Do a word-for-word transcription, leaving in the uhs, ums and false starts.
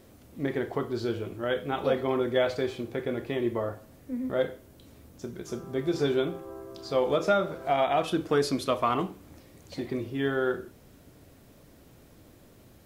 making a quick decision, right? Not like going to the gas station picking a candy bar, mm-hmm. right? It's a, it's a big decision. So let's have, uh, I'll actually play some stuff on them so you can hear